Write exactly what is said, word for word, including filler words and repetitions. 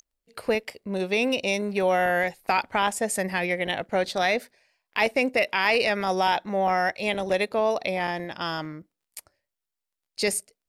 quick moving in your thought process and how you're going to approach life. I think that I am a lot more analytical and um, just